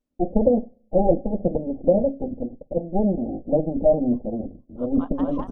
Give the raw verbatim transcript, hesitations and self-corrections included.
وكده أول فرصة بالنسبة لك وأنت بتقدم لازم تعمل مشاريع.